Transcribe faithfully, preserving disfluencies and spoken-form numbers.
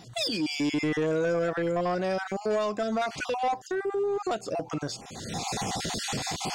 Hello everyone and welcome back to the walkthrough. Let's open this.